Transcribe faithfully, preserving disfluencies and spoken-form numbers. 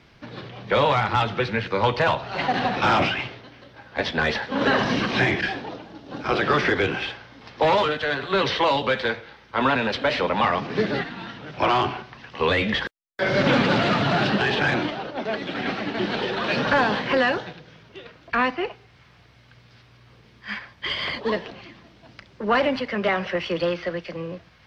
So, uh, how's business at the hotel? Lousy. That's nice. Thanks. How's the grocery business? Oh, it's a little slow, but uh, I'm running a special tomorrow. What on? Legs. That's a nice item. Uh, hello? Arthur? Look, why don't you come down for a few days so we can